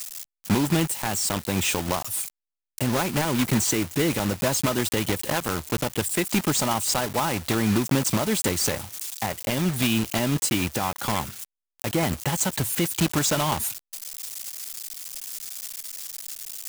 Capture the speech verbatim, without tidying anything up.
Movement has something she'll love. And right now you can save big on the best Mother's Day gift ever with up to fifty percent off site-wide during Movement's Mother's Day sale at M V M T dot com. Again, that's up to fifty percent off.